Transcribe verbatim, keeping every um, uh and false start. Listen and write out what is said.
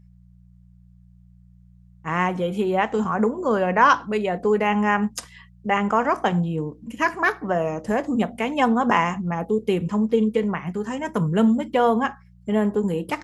À vậy thì á, tôi hỏi đúng người rồi đó. Bây giờ tôi đang um, đang có rất là nhiều cái thắc mắc về thuế thu nhập cá nhân á bà, mà tôi tìm thông tin trên mạng tôi thấy nó tùm lum hết trơn á. Cho nên tôi nghĩ chắc